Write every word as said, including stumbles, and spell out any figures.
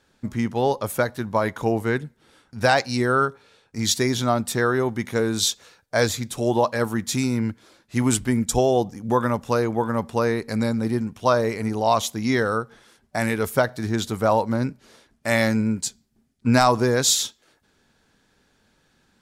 people affected by COVID. That year, he stays in Ontario because, as he told every team, he was being told, we're going to play, we're going to play, and then they didn't play, and he lost the year, and it affected his development. And now this.